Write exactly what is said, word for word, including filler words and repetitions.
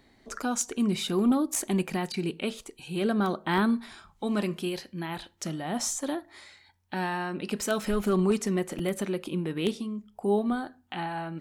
podcast in de show notes en ik raad jullie echt helemaal aan om er een keer naar te luisteren. Um, ik heb zelf heel veel moeite met letterlijk in beweging komen. Um,